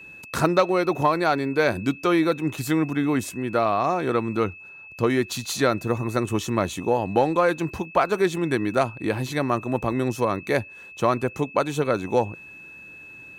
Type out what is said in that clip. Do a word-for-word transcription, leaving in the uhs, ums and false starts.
간다고 해도 과언이 아닌데 늦더위가 좀 기승을 부리고 있습니다. 여러분들 더위에 지치지 않도록 항상 조심하시고 뭔가에 좀 푹 빠져 계시면 됩니다. 이 한 시간만큼은 박명수와 함께 저한테 푹 빠지셔가지고